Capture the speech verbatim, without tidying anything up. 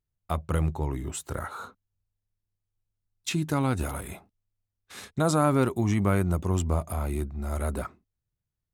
a premkol ju strach. Čítala ďalej. Na záver už iba jedna prosba a jedna rada.